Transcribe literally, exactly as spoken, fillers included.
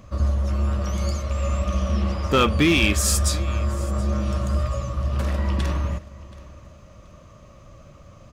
The Beast.